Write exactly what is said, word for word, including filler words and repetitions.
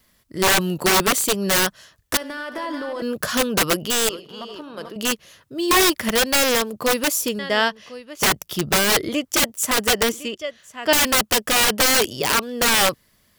ꯂꯝꯀꯣꯏꯕꯁꯤꯡꯅ ꯀꯟꯅꯗꯥ ꯂꯣꯟ ꯈꯪꯗꯕꯒꯤ ꯃꯐꯝ ꯑꯗꯨꯒꯤ ꯃꯤꯑꯣꯏ ꯈꯔꯅ ꯂꯝꯀꯣꯏꯕꯁꯤꯡꯗ ꯆꯠꯈꯤꯕ ꯂꯤꯆꯠ ꯁꯥꯖꯠ ꯑꯁꯤ ꯀꯔꯅꯥꯇꯀꯥꯗ ꯌꯥꯝꯅ